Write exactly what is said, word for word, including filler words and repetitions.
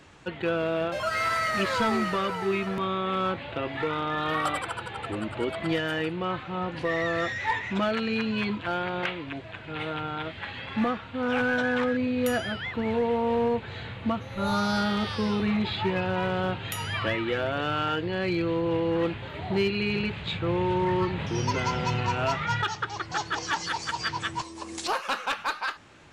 Aga, isang baboy mataba, buntot niya'y mahaba, malingin ang mukha. Mahal niya ako, mahal ko rin siya, kaya ngayon nililitsyon ko na.